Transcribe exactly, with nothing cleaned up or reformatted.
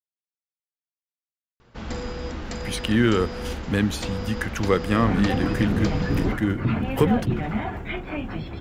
Puisque, heu, même s'il dit que tout va bien, mais il y a quelques quelques remonte.